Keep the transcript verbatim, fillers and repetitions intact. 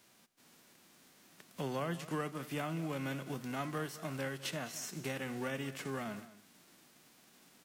A large group of young women with numbers on their chests getting ready to run.